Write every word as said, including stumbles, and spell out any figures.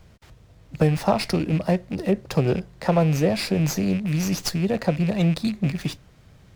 Beim Fahrstuhl im alten Elbtunnel kann man sehr schön sehen, wie sich zu jeder Kabine ein Gegengewicht